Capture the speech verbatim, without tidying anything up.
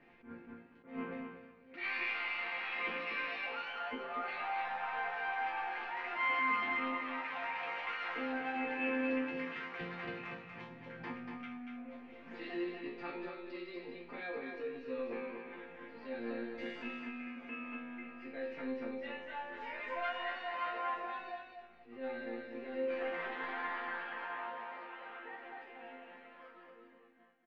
他们接近快要尾声的时候，接下来是该唱一唱的时候。接下来应该。